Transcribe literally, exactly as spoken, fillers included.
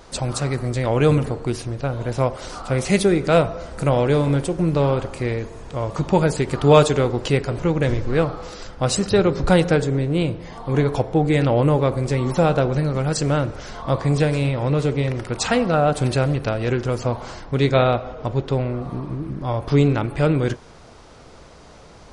정착에 굉장히 어려움을 겪고 있습니다. 그래서 저희 세조이가 그런 어려움을 조금 더 이렇게 어, 극복할 수 있게 도와주려고 기획한 프로그램이고요. 어, 실제로 북한 이탈 주민이 우리가 겉보기에는 언어가 굉장히 유사하다고 생각을 하지만 어, 굉장히 언어적인 그 차이가 존재합니다. 예를 들어서 우리가 어, 보통 어, 부인, 남편 뭐 이렇게